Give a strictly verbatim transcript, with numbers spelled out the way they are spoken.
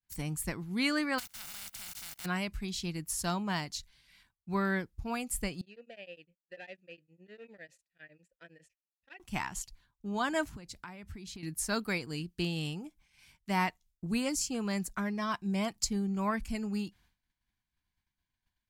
things that really, really, and I appreciated so much, were points that you made that I've made numerous times on this podcast. One of which I appreciated so greatly being that we as humans are not meant to, nor can we